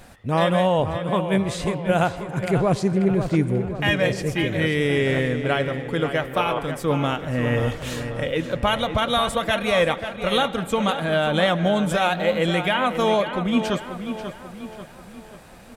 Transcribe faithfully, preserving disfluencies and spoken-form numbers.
No, no, no, a me mi sembra anche quasi diminutivo. Eh beh, sì, eh, Brighton, quello che ha fatto, insomma, eh, eh, parla, parla della sua carriera. Tra l'altro, insomma, eh, lei a Monza è, è legato, comincio, comincio,